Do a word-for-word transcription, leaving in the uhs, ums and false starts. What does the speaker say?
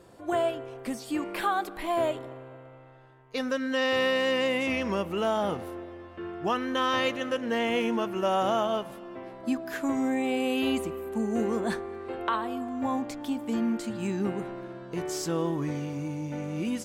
Way, 'cause you can't pay. In the name of love, one night in the name of love. You crazy fool, I won't give in to you. It's so easy.